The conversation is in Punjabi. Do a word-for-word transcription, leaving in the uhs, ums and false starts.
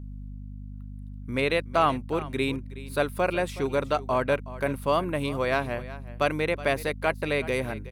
ਮੇਰੇ ਧਾਮਪੁਰ ਗ੍ਰੀਨ ਸਲਫਰਲੈੱਸ ਸ਼ੂਗਰ ਦਾ ਆਰਡਰ ਕਨਫਰਮ ਨਹੀਂ ਹੋਇਆ ਹੈ ਪਰ ਮੇਰੇ ਪੈਸੇ ਕੱਟ ਲਏ ਗਏ ਹਨ।